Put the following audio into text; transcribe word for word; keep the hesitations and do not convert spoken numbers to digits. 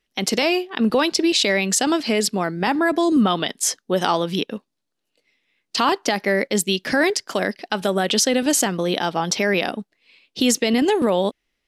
and today I'm going to be sharing some of his more memorable moments with all of you. Todd Decker is the current clerk of the Legislative Assembly of Ontario. He's been in the role